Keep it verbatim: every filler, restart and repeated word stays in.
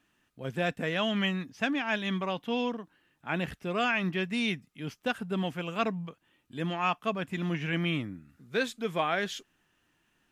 وذات يوم سمع الإمبراطور عن اختراع جديد يستخدم في الغرب لمعاقبة المجرمين. This device